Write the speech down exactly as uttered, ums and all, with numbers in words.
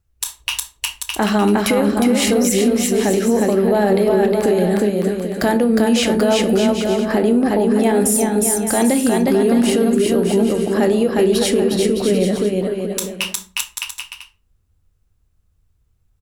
aha mutwe gw'omushozi hariho orubaare rurikwera kandi omu maisho gagwo harimu obunyaatsi kandi ahaiguru y'omushozi ogwo hariyo ebicu birikwera.